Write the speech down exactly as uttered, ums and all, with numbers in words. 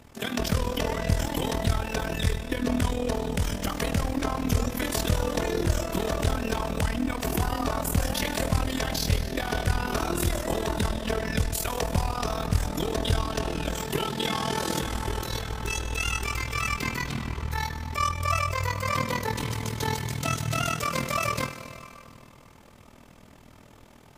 Them true, go down and let them know. Drop it down and move it slow. Go down and wind up fast. Shake your body and shake that ass. Oh, damn, you look so bad. Go down, go down.